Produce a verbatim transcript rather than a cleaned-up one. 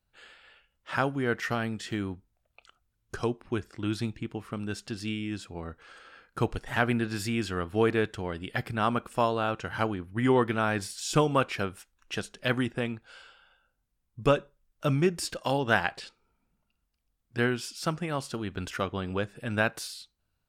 how we are trying to cope with losing people from this disease, or cope with having the disease or avoid it, or the economic fallout, or how we reorganize so much of just everything. But amidst all that, there's something else that we've been struggling with, and that's